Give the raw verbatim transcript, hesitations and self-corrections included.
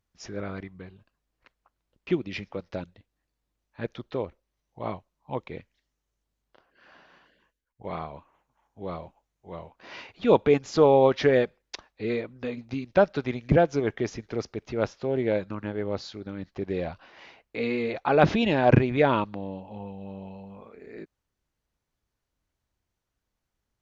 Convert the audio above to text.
considerata ribelle. Più di cinquanta anni. È tuttora. Wow, ok. Wow, wow, wow. Io penso, cioè, eh, di- intanto ti ringrazio per questa introspettiva storica, non ne avevo assolutamente idea. E alla fine arriviamo, oh, eh,